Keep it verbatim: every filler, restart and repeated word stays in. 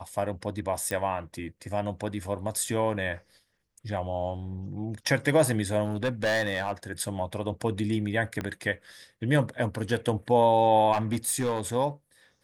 a fare un po' di passi avanti, ti fanno un po' di formazione, diciamo, mh, certe cose mi sono venute bene, altre insomma ho trovato un po' di limiti, anche perché il mio è un progetto un po' ambizioso,